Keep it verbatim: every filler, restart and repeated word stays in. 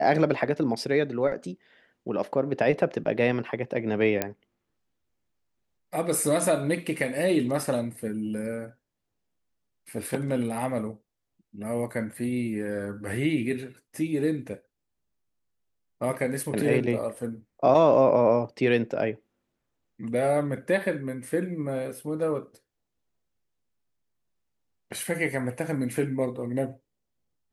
اغلب الحاجات المصرية دلوقتي والافكار بتاعتها بتبقى جاية من حاجات اجنبية يعني. اه بس مثلا مكي كان قايل مثلا في ال- في الفيلم اللي عمله، اللي هو كان فيه آه، بهيج طير انت. اه كان اسمه كان طير قايل انت اه ايه؟ الفيلم. اه اه اه اه طير انت، ايوه. ده متاخد من فيلم آه، اسمه دوت، مش فاكر، كان متاخد من فيلم برضه اجنبي.